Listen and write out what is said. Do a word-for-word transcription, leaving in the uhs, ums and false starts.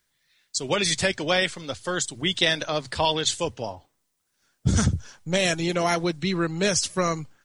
So what did you take away from the first weekend of college football? Man, you know, I would be remiss from